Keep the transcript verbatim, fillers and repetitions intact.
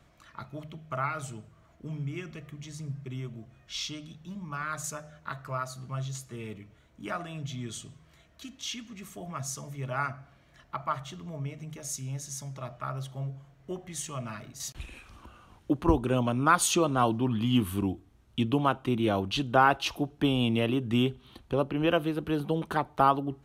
A curto prazo, o medo é que o desemprego chegue em massa à classe do magistério. E, além disso, que tipo de formação virá a partir do momento em que as ciências são tratadas como opcionais? O Programa Nacional do Livro e do Material Didático, P N L D, pela primeira vez apresentou um catálogo